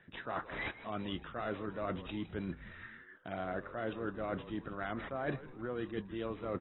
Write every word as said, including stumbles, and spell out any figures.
trucks on the Chrysler, Dodge, Jeep, and uh, Chrysler, Dodge, Jeep, and Ram side. Really good deals out